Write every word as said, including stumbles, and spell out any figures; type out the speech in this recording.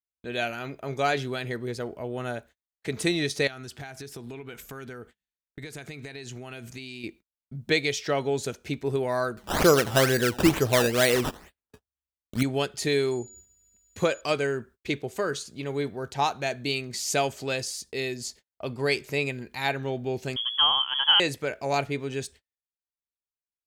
No doubt. I'm I'm glad you went here because I, I want to continue to stay on this path just a little bit further, because I think that is one of the biggest struggles of people who are servant-hearted or teacher-hearted, right? Is you want to put other people first. You know, we we're taught that being selfless is a great thing and an admirable thing is, but a lot of people just